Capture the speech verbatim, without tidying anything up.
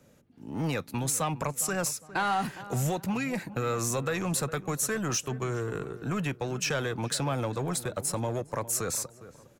Нет, ну сам процесс. А. Вот мы э, задаемся такой целью, чтобы люди получали максимальное удовольствие от самого процесса.